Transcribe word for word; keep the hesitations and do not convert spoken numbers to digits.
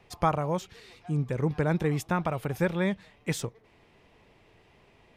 Espárragos interrumpe la entrevista para ofrecerle eso,